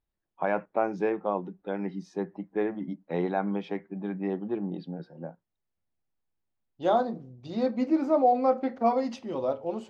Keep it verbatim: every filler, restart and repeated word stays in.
hayattan zevk aldıklarını hissettikleri bir eğlenme şeklidir diyebilir miyiz mesela? Yani diyebiliriz ama onlar pek kahve içmiyorlar. Onu